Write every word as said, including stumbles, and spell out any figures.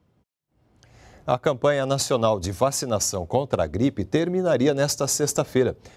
A campanha nacional de vacinação contra a gripe terminaria nesta sexta-feira.